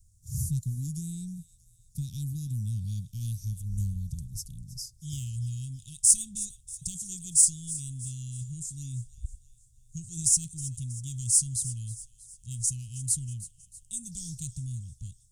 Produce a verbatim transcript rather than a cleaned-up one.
flickery game, but I really don't know. I have, I have no idea what this game is. Yeah, no, I'm uh, same boat. Definitely a good song, and uh, hopefully, hopefully the second one can give us some sort of, like I said, I'm sort of in the dark at the moment, but